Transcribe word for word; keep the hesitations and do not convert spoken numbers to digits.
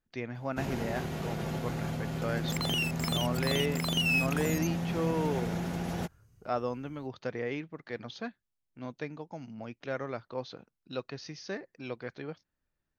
tienes buenas ideas con, con respecto a eso. No le, no le he dicho a dónde me gustaría ir porque no sé, no tengo como muy claro las cosas. Lo que sí sé, lo que estoy